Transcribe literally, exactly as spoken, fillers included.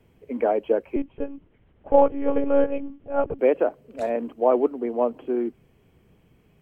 engage our kids in quality early learning, uh, the better. And why wouldn't we want to